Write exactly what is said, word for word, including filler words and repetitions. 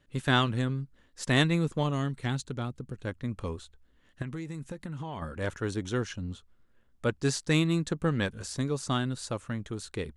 He found him, standing with one arm cast about the protecting post, and breathing thick and hard after his exertions, but disdaining to permit a single sign of suffering to escape.